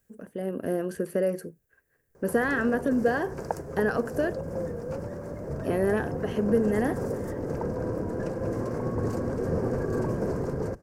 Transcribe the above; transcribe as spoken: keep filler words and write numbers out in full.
افلام آه مسلسلاته. بس انا عامه بقى، انا اكتر يعني انا بحب ان انا